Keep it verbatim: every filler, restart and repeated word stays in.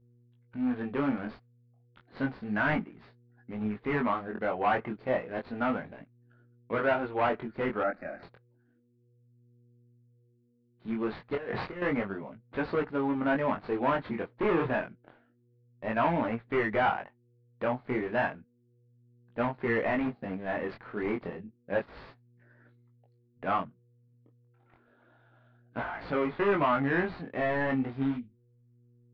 He has been doing this since the nineties. I mean, he fear-mongered about Y two K. That's another thing. What about his Y two K broadcast? He was scaring everyone, just like the Illuminati wants. They want you to fear them, and only fear God. Don't fear them. Don't fear anything that is created. That's dumb. So he fear-mongers, and he